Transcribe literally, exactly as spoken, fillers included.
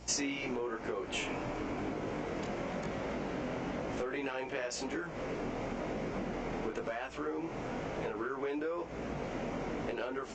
C motor coach. thirty-nine passenger with a bathroom and a rear window and under